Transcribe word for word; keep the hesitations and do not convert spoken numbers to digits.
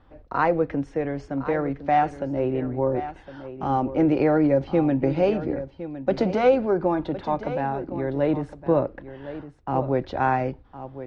I would consider some very fascinating work um, in the area of human behavior. But today we're going to talk about your latest book, uh, which I